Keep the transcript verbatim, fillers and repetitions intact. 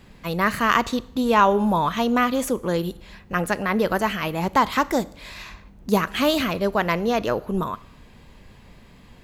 ไอ้นะคะอาทิตย์เดียวหมอให้มากที่สุดเลยหลังจากนั้นเดี๋ยวก็จะหายแล้วแต่ถ้าเกิดอยากให้หายเร็วกว่านั้นเนี่ยเดี๋ยวคุณหมอ